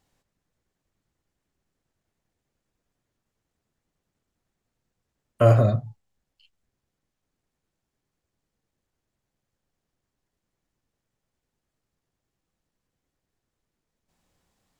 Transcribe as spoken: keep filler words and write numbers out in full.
Aham.